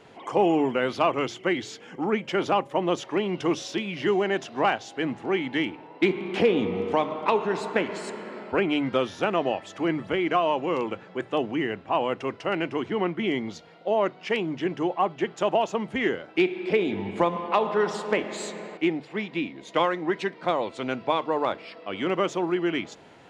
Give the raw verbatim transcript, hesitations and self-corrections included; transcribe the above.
Cold as outer space, reaches out from the screen to seize you in its grasp in three D. It came from outer space, bringing the Xenomorphs to invade our world with the weird power to turn into human beings or change into objects of awesome fear. It came from outer space. In three D, starring Richard Carlson and Barbara Rush. A Universal re-release.